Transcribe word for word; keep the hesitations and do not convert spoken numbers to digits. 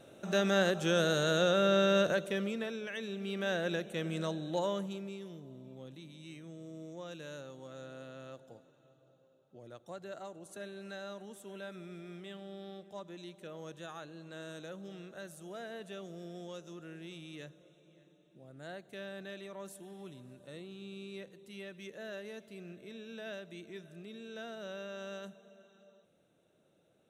ما جاءك من العلم ما لك من الله من ولي ولا واق ولقد أرسلنا رسلا من قبلك وجعلنا لهم أزواجا وذرية وما كان لرسول أن يأتي بآية إلا بإذن الله